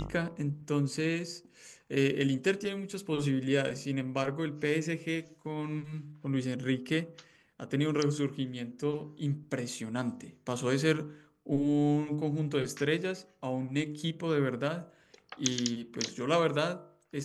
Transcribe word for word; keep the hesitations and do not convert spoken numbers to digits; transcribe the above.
Entonces, eh, el Inter tiene muchas posibilidades. Sin embargo, el P S G con, con Luis Enrique ha tenido un resurgimiento impresionante. Pasó de ser un conjunto de estrellas a un equipo de verdad. Y pues yo la verdad